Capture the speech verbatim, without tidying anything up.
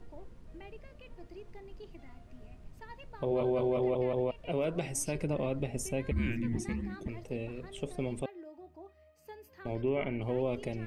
هو هو هو هو هو هو اوقات بحسها كده اوقات بحسها كده يعني مثلا كنت شفت من فترة موضوع ان هو كان